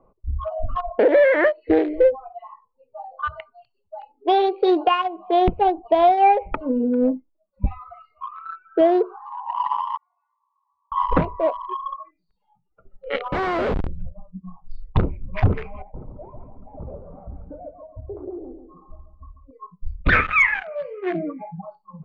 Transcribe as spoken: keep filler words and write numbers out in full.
See, she does this right there. Mm-hmm. See? Uh-uh.